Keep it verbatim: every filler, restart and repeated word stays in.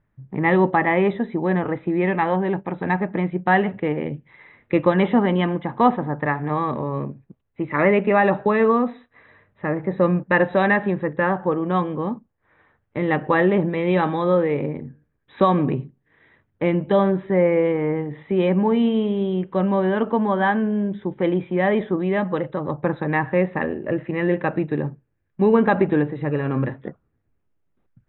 en algo para ellos, y bueno, recibieron a dos de los personajes principales que, que con ellos venían muchas cosas atrás, ¿no? O, si sabes de qué van los juegos, sabes que son personas infectadas por un hongo, en la cual es medio a modo de zombie. Entonces, sí, es muy conmovedor cómo dan su felicidad y su vida por estos dos personajes al, al final del capítulo. Muy buen capítulo ese, ya que lo nombraste.